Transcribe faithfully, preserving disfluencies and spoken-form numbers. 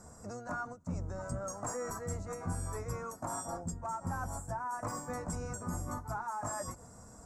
Na multidão desejei o teu corpo abraçar, impedido de parar de